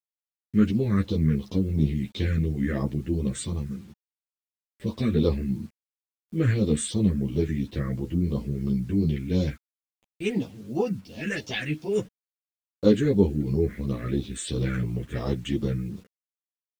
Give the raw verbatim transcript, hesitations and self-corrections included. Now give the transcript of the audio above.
مجموعة من قومه كانوا يعبدون صنما، فقال لهم: ما هذا الصنم الذي تعبدونه من دون الله؟ إنه ود، ألا تعرفه؟ أجابه نوح عليه السلام متعجبا: